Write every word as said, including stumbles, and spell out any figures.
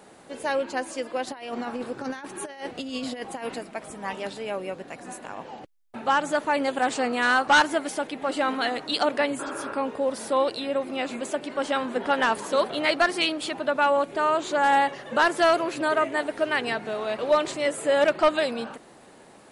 Cały czas się zgłaszają nowi wykonawcy i że cały czas Bakcynalia żyją i oby tak zostało. Bardzo fajne wrażenia, bardzo wysoki poziom i organizacji konkursu i również wysoki poziom wykonawców. I najbardziej mi się podobało to, że bardzo różnorodne wykonania były, łącznie z rockowymi.